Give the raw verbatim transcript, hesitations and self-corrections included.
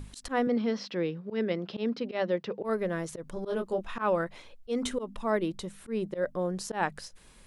first time in history, women came together to organize their political power into a party to free their own sex.